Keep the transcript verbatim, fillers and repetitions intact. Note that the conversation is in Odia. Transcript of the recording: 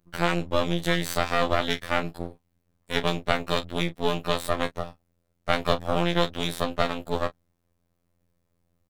ଖାନ୍ ବମିଜେଇ ଶାହା ୱାଲି ଖାନ୍ଙ୍କୁ ଏବଂ ତାଙ୍କ ଦୁଇ ପୁଅଙ୍କ ସମେତ ତାଙ୍କ ଭଉଣୀର ଦୁଇ ସନ୍ତାନଙ୍କୁ